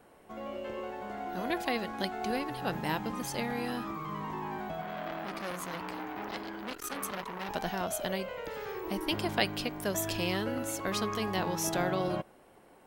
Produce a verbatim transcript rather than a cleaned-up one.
I wonder if I even, like, do I even have a map of this area? Because, like, it makes sense that I have a map of the house, and I, I think if I kick those cans or something, that will startle